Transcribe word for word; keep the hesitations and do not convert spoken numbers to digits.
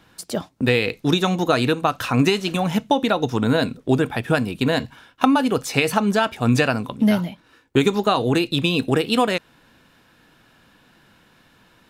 네, 우리 정부가 이른바 강제징용 해법이라고 부르는 오늘 발표한 얘기는 한마디로 제삼자 변제라는 겁니다. 네네. 외교부가 올해 이미 올해 일월에